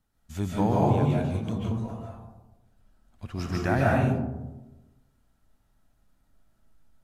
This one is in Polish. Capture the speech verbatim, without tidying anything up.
Wyboru jakiego dokona. Otóż wydaje